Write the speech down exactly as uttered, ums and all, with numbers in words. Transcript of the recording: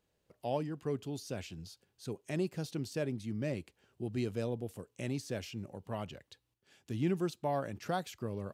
all your Pro Tools sessions, so any custom settings you make will be available for any session or project. The Universe Bar and Track Scroller